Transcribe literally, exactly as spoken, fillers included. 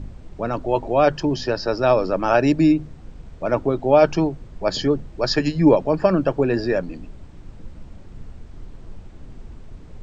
wanakuwako watu siasa zao za magharibi, wanakuweko watu wasio wasiojijua. Kwa mfano nitakuelezea mimi.